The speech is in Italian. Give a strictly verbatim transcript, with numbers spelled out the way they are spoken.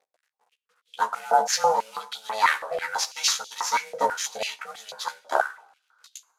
La colorazione è molto variabile, ma spesso presenta uno striscione orizzontale.